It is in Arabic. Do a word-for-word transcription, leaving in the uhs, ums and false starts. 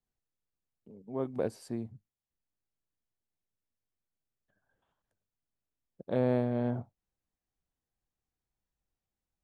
وجبة أساسية. آه